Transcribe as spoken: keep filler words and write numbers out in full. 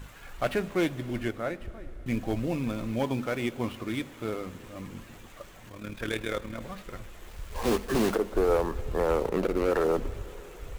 Acest proiect de buget are ceva din comun în modul în care e construit, în, în înțelegerea dumneavoastră? Cred că, într-adevăr,